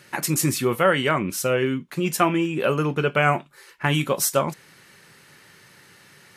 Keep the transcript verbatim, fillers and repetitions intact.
acting since you were very young. So can you tell me a little bit about how you got started?